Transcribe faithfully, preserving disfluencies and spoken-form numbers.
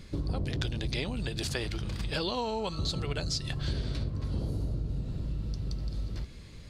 That'd be good in the game, wouldn't it? If they had hello and somebody would answer you.